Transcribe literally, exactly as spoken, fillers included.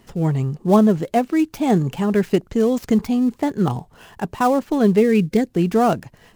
Warning, one of every ten counterfeit pills contain fentanyl, a powerful and very deadly drug.